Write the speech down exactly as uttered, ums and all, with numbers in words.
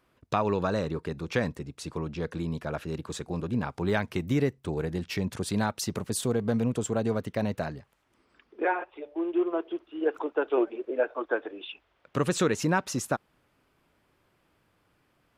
Paolo Valerio, che è docente di psicologia clinica alla Federico secondo di Napoli e anche direttore del centro Sinapsi. Professore, benvenuto su Radio Vaticana Italia. Grazie, buongiorno a tutti gli ascoltatori e le ascoltatrici. Professore, Sinapsi sta